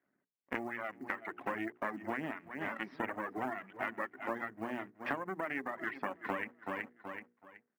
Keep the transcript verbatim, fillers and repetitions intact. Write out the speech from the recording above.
And we have Doctor Clay Argran instead of Argran. I'm Doctor Clay Argran. Tell everybody about yourself, Clay. Clay, Clay, Clay.